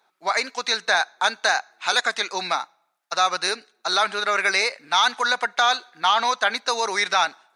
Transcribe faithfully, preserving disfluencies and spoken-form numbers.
வ இன் குதில்த அந்த ஹலகத்தில் உம்மா, அதாவது அல்லாஹ்வின் தூதர் அவர்களே, நான் கொல்லப்பட்டால் நானோ தனித்த ஓர் உயிர்தான்,